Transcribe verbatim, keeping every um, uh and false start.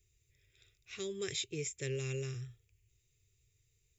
How much IS The Lala?